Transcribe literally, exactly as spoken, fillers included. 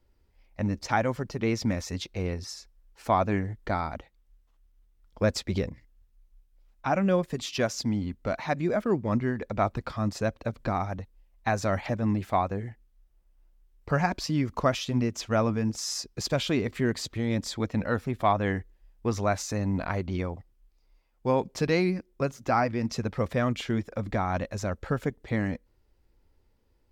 And the title for today's message is Father God. Let's begin. I don't know if it's just me, but have you ever wondered about the concept of God as our Heavenly Father? Perhaps you've questioned its relevance, especially if your experience with an earthly father was less than ideal. Well, today, let's dive into the profound truth of God as our perfect parent.